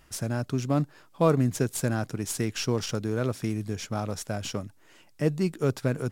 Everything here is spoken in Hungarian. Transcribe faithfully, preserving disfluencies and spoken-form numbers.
szenátusban harmincöt szenátori szék sorsa dől el a félidős választáson. Eddig ötvenöt